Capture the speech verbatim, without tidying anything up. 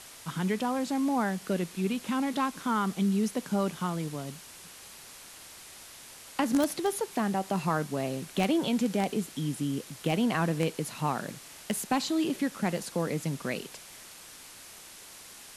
one hundred dollars or more, go to beauty counter dot com and use the code Hollywood. As most of us have found out the hard way, getting into debt is easy, getting out of it is hard, especially if your credit score isn't great.